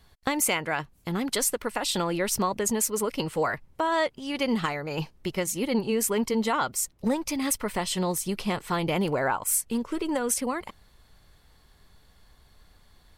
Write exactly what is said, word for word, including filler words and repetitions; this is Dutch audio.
I'm Sandra, and I'm just the professional your small business was looking for. But you didn't hire me, because you didn't use LinkedIn Jobs. LinkedIn has professionals you can't find anywhere else, including those who aren't...